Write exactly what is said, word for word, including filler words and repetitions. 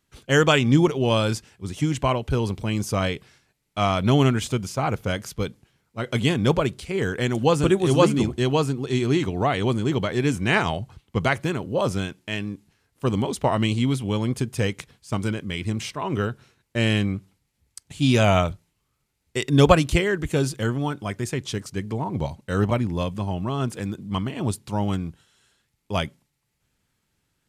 Everybody knew what it was. It was a huge bottle of pills in plain sight. Uh, no one understood the side effects, but like again, nobody cared, and it wasn't. But it, was it wasn't. Legal. It wasn't illegal, right? It wasn't illegal, but it is now. But back then, it wasn't. And for the most part, I mean, he was willing to take something that made him stronger, and he. Uh, it, nobody cared because everyone, like they say, chicks dig the long ball. Everybody loved the home runs, and my man was throwing like